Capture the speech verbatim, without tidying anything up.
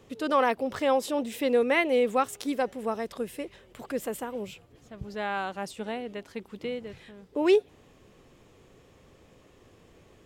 Plutôt dans la compréhension du phénomène et voir ce qui va pouvoir être fait pour que ça s'arrange. Ça vous a rassuré d'être écouté, d'être... Oui.